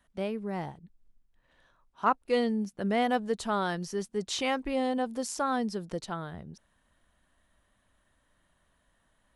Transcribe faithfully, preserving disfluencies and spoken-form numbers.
They read, "Hopkins, the man of the times, is the champion of the signs of the times."